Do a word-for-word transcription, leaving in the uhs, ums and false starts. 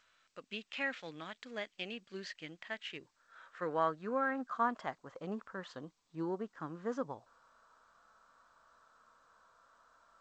But be careful not to let any Blueskin touch you, for while you are in contact with any person, you will become visible.